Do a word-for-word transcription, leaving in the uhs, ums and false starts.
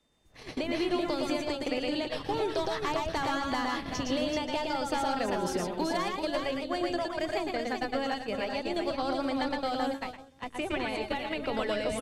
Debe haber un concierto increíble junto a esta banda chilena que ha causado revolución. Kudai, el reencuentro presente en Santa Cruz de la Sierra. Ya tiene, por favor, comentarme todos los detalles. Así es, María, como lo